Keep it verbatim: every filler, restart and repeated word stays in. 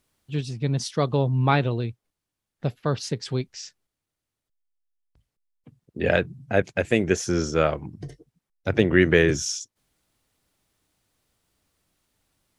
is going to struggle mightily the first six weeks. Yeah, I I think this is um, I think Green Bay's